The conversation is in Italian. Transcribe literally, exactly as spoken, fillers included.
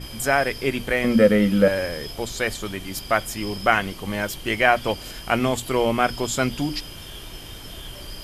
e riprendere il possesso degli spazi urbani, come ha spiegato al nostro Marco Santucci.